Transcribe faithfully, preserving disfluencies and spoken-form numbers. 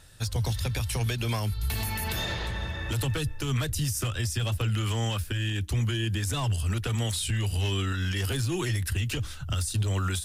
Reste encore très perturbé demain. La tempête Matisse et ses rafales de vent a fait tomber des arbres, notamment sur les réseaux électriques. Ainsi, dans le